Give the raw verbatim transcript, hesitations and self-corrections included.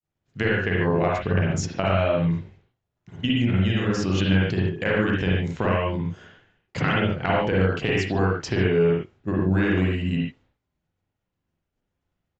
very favorable watch brands. Um, you, you know, Universal Genève did everything from kind of out there casework to really